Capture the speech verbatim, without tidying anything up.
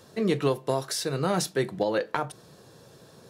in your glove box in a nice big wallet.